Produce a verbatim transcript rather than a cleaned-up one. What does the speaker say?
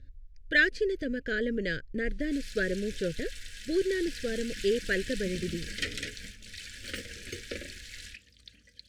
ప్రాచీనతమ కాలమున నర్దానుస్వారము చోట పూర్ణానుస్వారము ఏ పల్కబడెడిది.